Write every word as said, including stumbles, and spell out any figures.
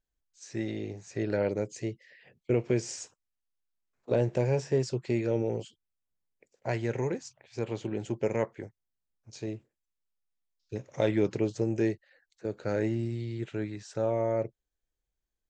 Sí, sí, la verdad sí. Pero pues la ventaja es eso, que digamos, hay errores que se resuelven súper rápido. Sí. Eh, Hay otros donde toca ir, revisar,